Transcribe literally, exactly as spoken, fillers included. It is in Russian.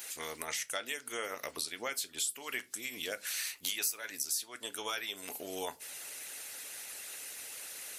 наш коллега, обозреватель, историк, и я, Гия Саралидзе. Сегодня говорим о